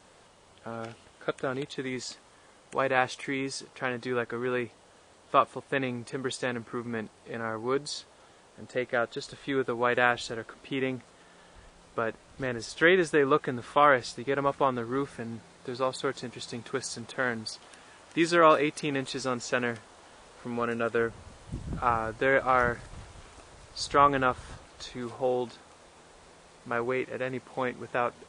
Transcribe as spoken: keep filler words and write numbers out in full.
uh, cut down each of these white ash trees, trying to do like a really thoughtful thinning timber stand improvement in our woods, and take out just a few of the white ash that are competing. But man, as straight as they look in the forest, you get them up on the roof and there's all sorts of interesting twists and turns. These are all eighteen inches on center from one another. Uh, they are strong enough to hold my weight at any point without